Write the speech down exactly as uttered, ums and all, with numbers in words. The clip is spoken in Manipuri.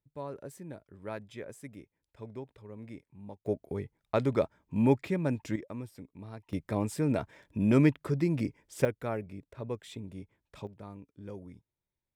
ꯔꯥꯖ꯭ꯌꯄꯥꯜ ꯑꯁꯤꯅ ꯔꯥꯖ꯭ꯌ ꯑꯁꯤꯒꯤ ꯊꯧꯗꯣꯛ ꯊꯧꯔꯝꯒꯤ ꯃꯀꯣꯛ ꯑꯣꯏ ꯑꯗꯨꯒ ꯃꯨꯈ꯭ꯌ ꯃꯟꯇ꯭ꯔꯤ ꯑꯃꯁꯨꯡ ꯃꯍꯥꯛꯀꯤ ꯀꯥꯎꯟꯁꯤꯜꯅ ꯅꯨꯃꯤꯠ ꯈꯨꯗꯤꯡꯒꯤ ꯁꯔꯀꯥꯔꯒꯤ ꯊꯕꯛꯁꯤꯡꯒꯤ ꯊꯧꯗꯥꯡ ꯂꯧꯏ꯫